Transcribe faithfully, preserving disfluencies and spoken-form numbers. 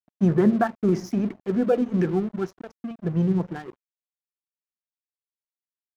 He went back to his seat. Everybody in the room was questioning the meaning of life.